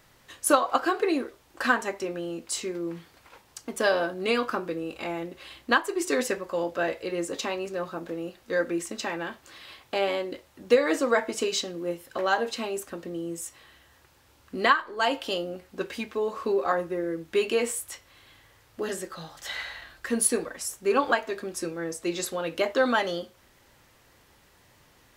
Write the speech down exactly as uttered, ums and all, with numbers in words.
So a company contacted me to, it's a nail company, and not to be stereotypical, but it is a Chinese nail company. They're based in China, and there is a reputation with a lot of Chinese companies not liking the people who are their biggest, what is it called, consumers. They don't like their consumers. They just want to get their money